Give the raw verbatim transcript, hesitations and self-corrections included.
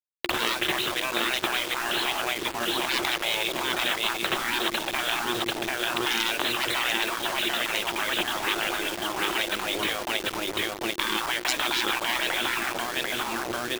twenty twenty-two